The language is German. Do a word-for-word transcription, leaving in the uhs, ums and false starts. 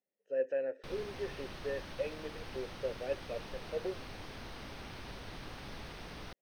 Seit seiner frühen Geschichte eng mit dem Kloster Waldbad verbunden.